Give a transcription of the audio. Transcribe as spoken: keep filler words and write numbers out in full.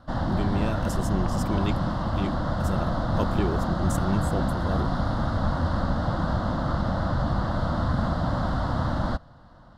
jo mere, altså sådan, så skal man ikke blive, altså, opleve sådan den samme form for vold.